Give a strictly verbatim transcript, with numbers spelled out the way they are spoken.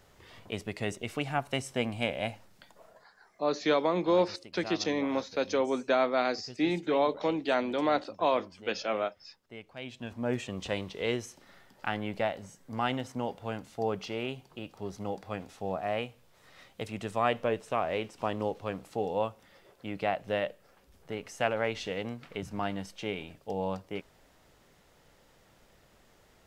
is because if we have this thing here. آسیابان گفت تو که چنین مستجاب الدعوه هستی دعا کن گندمت آرد بشود. The equation of motion changes and you get minus zero point four g equals zero point four a. If you divide both sides by zero point four, you get that the acceleration is minus g, or the